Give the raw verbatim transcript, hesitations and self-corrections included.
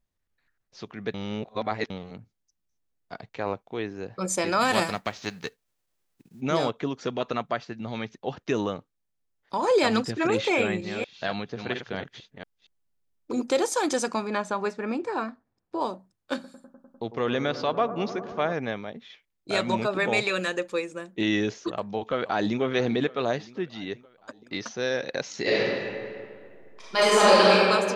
Suco de betum com a barreira, com aquela coisa Com que bota na cenoura? pasta de... Não, Não. aquilo que você bota na pasta de normalmente hortelã. É Olha, nunca muito refrescante. experimentei. É muito refrescante. Interessante essa combinação, vou experimentar. Pô, O problema é só a bagunça que faz, né? Mas e é a boca muito bom. vermelhona depois, né? Isso, a boca, a língua vermelha pelo resto do dia. Isso é, é sério. Mas eu também gosto